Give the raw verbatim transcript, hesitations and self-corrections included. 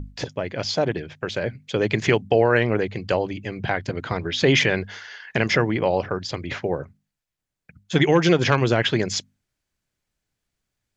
like a sedative per se. So they can feel boring or they can dull the impact of a conversation. And I'm sure we've all heard some before. So the origin of the term was actually in